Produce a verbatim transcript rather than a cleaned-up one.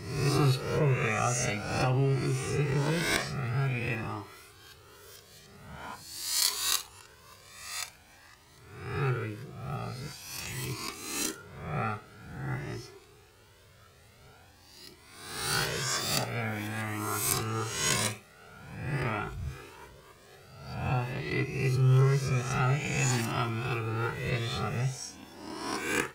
This is probably, I'd say, double as thick as this. How do you get it off? How do we... Oh, ah, there it is. That is very, very nice. Look at that. Uh, it is nice and metallic, isn't it? Um, other than that, it is like this.